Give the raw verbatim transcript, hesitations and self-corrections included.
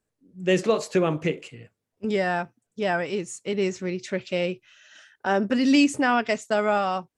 there's lots to unpick here. Yeah, yeah, it is. It is really tricky. Um, but at least now, I guess there are